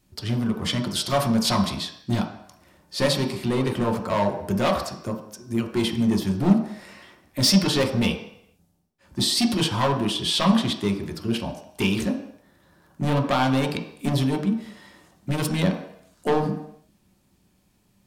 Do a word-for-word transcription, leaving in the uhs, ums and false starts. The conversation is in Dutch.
het regime van Lukasjenko te straffen met sancties. Ja. Zes weken geleden geloof ik al bedacht dat de Europese Unie dit wil doen. En Cyprus zegt nee. Dus Cyprus houdt dus de sancties tegen Wit-Rusland tegen. Nu al een paar weken in zijn uppie. Min of meer om